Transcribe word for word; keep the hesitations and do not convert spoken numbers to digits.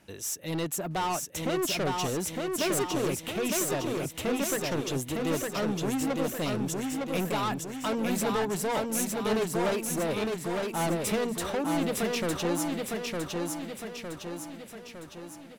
And it's about and ten it's churches. About, it's basically a case study of ten different churches that did unreasonable things and got unreasonable results in a great way. Um, ten totally different churches. Different churches. Different churches. Different churches.